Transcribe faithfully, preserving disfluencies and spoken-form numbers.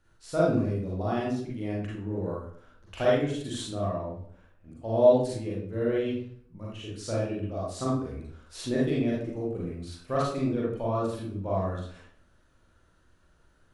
Suddenly the lions began to roar, the tigers to snarl, and all to get very much excited about something, sniffing at the openings, thrusting their paws through the bars,